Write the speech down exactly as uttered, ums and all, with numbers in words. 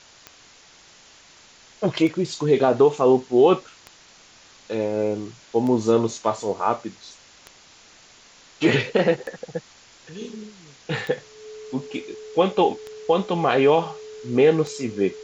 O que, que o escorregador falou pro outro? É, como os anos passam rápidos. o que, quanto, quanto maior, menos se vê.